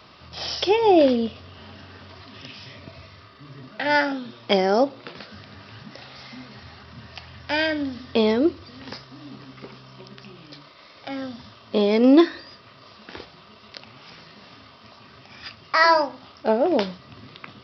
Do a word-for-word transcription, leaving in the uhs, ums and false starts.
K. M. L. M. M. M. N. O. Oh.